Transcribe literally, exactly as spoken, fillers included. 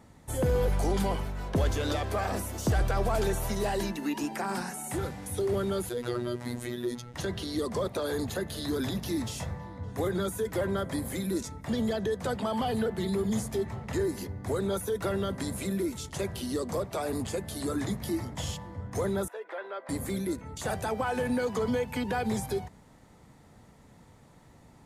Kuma, watch la pass. Shatta Wallace still a lead with the cars. Yeah. So when I say gonna be village, check your gutter and check your leakage. When I say gonna be village, me and they talk my mind no be no mistake. Yeah. When I say gonna be village, check your gutter and check your leakage. When I say gonna be village, Shatta Wallace no go make it that mistake.